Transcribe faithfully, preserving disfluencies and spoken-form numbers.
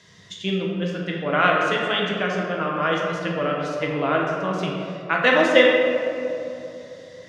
assistindo no começo da temporada, sempre vai indicar seu canal mais nas temporadas regulares. Então, assim, até você